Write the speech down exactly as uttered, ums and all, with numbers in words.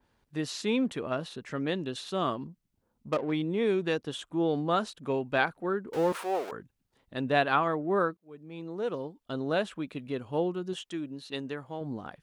This seemed to us a tremendous sum, but we knew that the school must go backward or forward, and that our work would mean little unless we could get hold of the students in their home life.